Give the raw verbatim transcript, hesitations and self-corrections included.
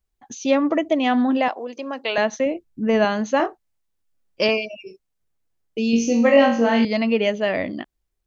Siempre teníamos la última clase de danza, eh, y siempre danzaba y yo no quería saber nada.